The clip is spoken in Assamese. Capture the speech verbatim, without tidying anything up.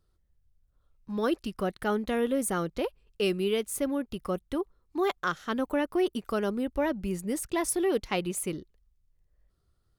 মই টিকট কাউণ্টাৰলৈ যাওঁতে এমিৰেটছে মোৰ টিকটটো মই আশা নকৰাকৈয়ে ইকনমিৰ পৰা বিজনেছ ক্লাছলৈ উঠাই দিছিল।